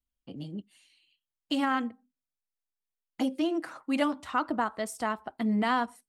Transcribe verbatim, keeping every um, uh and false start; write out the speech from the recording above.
And I think we don't talk about this stuff enough